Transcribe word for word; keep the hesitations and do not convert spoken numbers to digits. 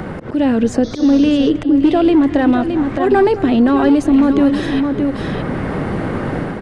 कुराहरू छ त्यो मैले एकदम विरलै मात्रामा पढ्न नै पाइनँ अहिलेसम्म। त्यो